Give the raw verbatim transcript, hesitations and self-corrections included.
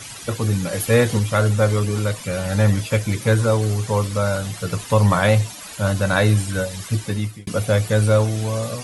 تاخد المقاسات ومش عارف بقى، بيقعد يقول لك آه، هنعمل شكل كذا، وتقعد بقى انت تختار معاه. آه، ده انا عايز الحته دي يبقى فيها كذا و-